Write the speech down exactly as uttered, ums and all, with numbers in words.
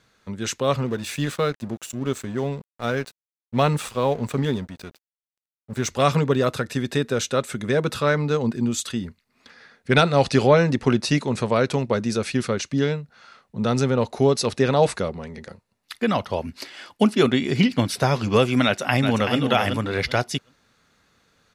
Und wir sprachen über die Vielfalt, die Buxtehude für Jung, Alt, Mann, Frau und Familien bietet. Und wir sprachen über die Attraktivität der Stadt für Gewerbetreibende und Industrie. Wir nannten auch die Rollen, die Politik und Verwaltung bei dieser Vielfalt spielen. Und dann sind wir noch kurz auf deren Aufgaben eingegangen. Genau, Torben. Und wir unterhielten uns darüber, wie man als Einwohnerin, als Einwohnerin oder Einwohner der Stadt sich